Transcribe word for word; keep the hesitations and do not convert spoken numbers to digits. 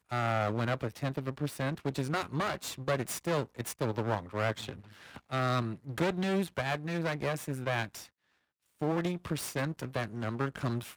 uh, went up a tenth of a percent, which is not much, but it's still it's still the wrong direction. Um, good news, bad news, I guess, is that forty percent of that number comes